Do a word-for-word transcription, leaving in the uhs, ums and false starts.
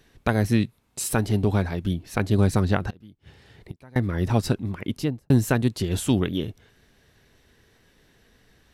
大概是三千多块台币，三千块上下台币，你大概买一套衬买一件衬衫就结束了耶。